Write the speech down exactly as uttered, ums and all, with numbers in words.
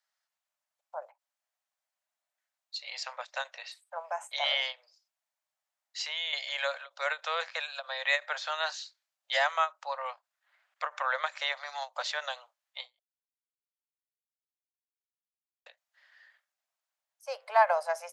Vale. Sí, son bastantes. Son bastantes. Y, sí, y lo, lo peor de todo es que la mayoría de personas llama por, por problemas que ellos mismos ocasionan. Y... Sí, claro, o sea, si